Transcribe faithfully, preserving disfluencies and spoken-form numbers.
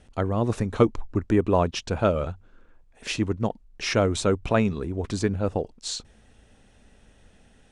I rather think Hope would be obliged to her if she would not show so plainly what is in her thoughts.